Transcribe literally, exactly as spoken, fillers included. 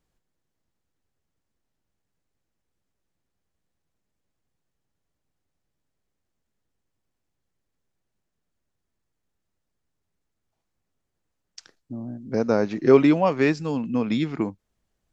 Não é verdade. Eu li uma vez no, no livro.